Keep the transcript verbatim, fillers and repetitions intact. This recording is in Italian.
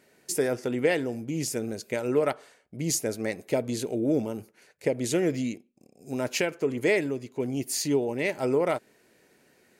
di alto livello, un businessman che allora businessman che ha bisogno, o woman che ha bisogno di un certo livello di cognizione, allora